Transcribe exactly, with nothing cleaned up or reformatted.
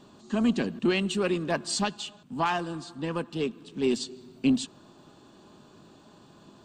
committed to ensuring that such violence never takes place in